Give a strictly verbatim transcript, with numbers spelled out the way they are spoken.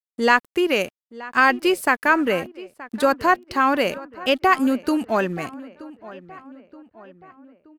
ᱞᱟᱹᱠᱛᱤ ᱨᱮ ᱟᱹᱨᱡᱤ ᱥᱟᱠᱟᱢ ᱨᱮ ᱡᱚᱛᱷᱟᱛ ᱴᱷᱟᱶ ᱨᱮ ᱮᱴᱟᱜ ᱧᱩᱛᱩᱢ ᱚᱞ ᱢᱮ ᱾